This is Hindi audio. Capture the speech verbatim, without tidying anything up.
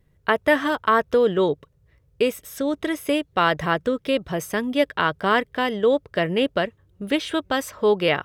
अतः आतो लोप, इस सूत्र से पा धातु के भसंज्ञक आकार का लोप करने पर विश्वपस् हो गया।